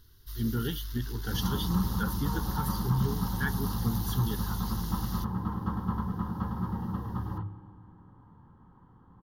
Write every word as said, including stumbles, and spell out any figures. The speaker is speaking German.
Im Bericht wird unterstrichen, dass diese Passunion sehr gut funktioniert hat.